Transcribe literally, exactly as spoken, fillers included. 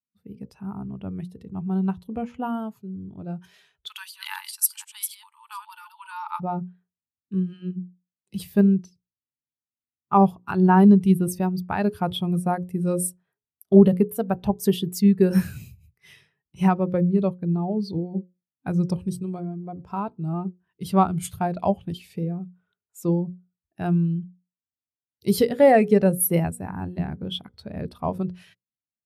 wehgetan oder möchtet ihr noch mal eine Nacht drüber schlafen oder tut euch ein ehrliches Gespräch oder, oder, oder, oder. Aber mh, ich finde auch alleine dieses, wir haben es beide gerade schon gesagt, dieses, oh, da gibt es aber toxische Züge. Ja, aber bei mir doch genauso. Also doch nicht nur bei meinem, beim Partner. Ich war im Streit auch nicht fair. So, ähm, ich reagiere da sehr, sehr allergisch aktuell drauf. Und